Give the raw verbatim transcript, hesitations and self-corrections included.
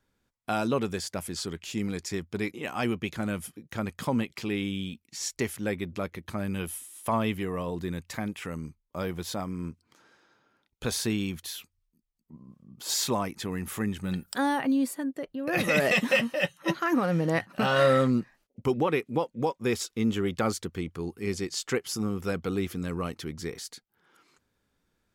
Uh, a lot of this stuff is sort of cumulative, but it, yeah, I would be kind of kind of comically stiff-legged, like a kind of five-year-old in a tantrum over some perceived slight or infringement. Uh, and you said that you were over it. Oh, hang on a minute. Um, but what it what what this injury does to people is it strips them of their belief in their right to exist.